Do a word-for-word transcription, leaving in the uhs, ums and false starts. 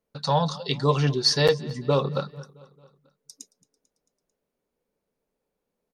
tendre et gorgé de sève du baobab.